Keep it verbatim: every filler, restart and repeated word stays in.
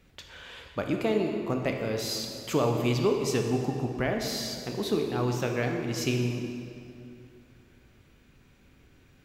But you can contact us through our Facebook, it's a Bukuku Press, and also in our Instagram, in the same